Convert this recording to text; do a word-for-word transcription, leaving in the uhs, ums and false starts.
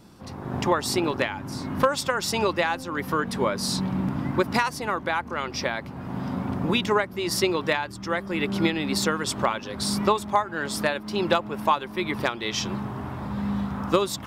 to our single dads. First, our single dads are referred to us. With passing our background check, we direct these single dads directly to community service projects, those partners that have teamed up with Father Figure Foundation. Those